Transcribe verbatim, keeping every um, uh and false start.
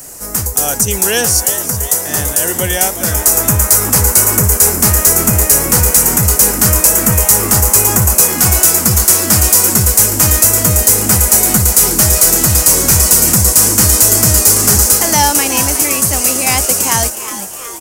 uh, Team Risk, and everybody out there.